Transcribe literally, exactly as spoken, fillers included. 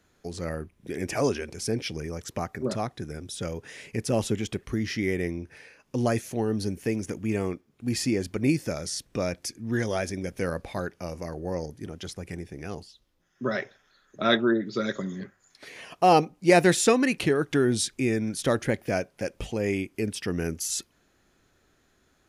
are intelligent, essentially, like Spock can right. talk to them. So it's also just appreciating life forms and things that we don't, we see as beneath us, but realizing that they're a part of our world, you know, just like anything else. Right. I agree exactly, man. Um, yeah, there's so many characters in Star Trek that, that play instruments.